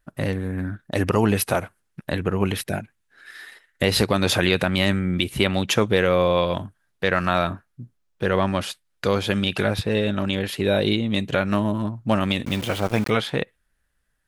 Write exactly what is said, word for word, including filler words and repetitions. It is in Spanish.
El, el Brawl Star. El Brawl Star. Ese cuando salió también vicié mucho, pero, pero nada. Pero vamos, todos en mi clase, en la universidad y mientras no, bueno, mi- mientras hacen clase,